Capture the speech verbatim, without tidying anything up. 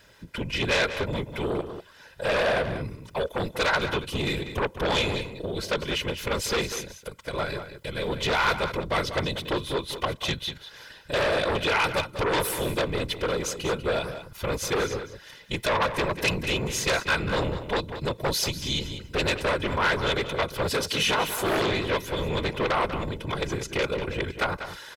muito direto, muito é, ao contrário do que propõe o establishment francês, tanto que ela é, ela é odiada por basicamente todos os outros partidos, é, odiada profundamente pela esquerda francesa. Então ela tem uma tendência a não, não conseguir penetrar demais no eleitorado francês, que já foi, já foi um eleitorado muito mais à esquerda, hoje ele está